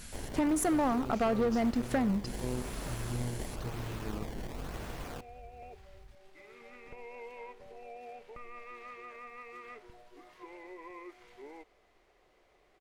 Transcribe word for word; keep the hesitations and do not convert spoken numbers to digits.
Tell me some more about your mental friend.